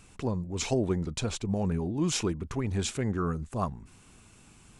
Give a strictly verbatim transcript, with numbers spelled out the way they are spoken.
Kaplan was holding the testimonial loosely between his finger and thumb.